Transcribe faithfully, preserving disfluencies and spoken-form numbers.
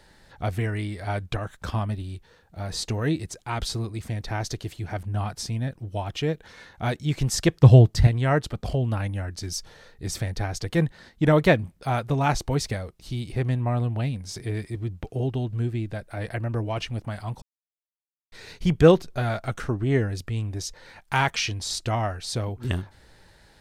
a very uh, dark comedy uh, story. It's absolutely fantastic. If you have not seen it, watch it. Uh, you can skip the whole ten yards, but the whole nine yards is is fantastic. And, you know, again, uh, The Last Boy Scout, he, him and Marlon Wayans, it, it was old, old movie that I, I remember watching with my uncle. He built a, a career as being this action star. So, yeah.